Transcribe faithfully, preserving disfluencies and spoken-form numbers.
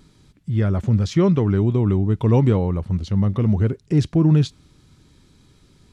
y a la Fundación W W W Colombia o la Fundación Banco de la Mujer es por un estudio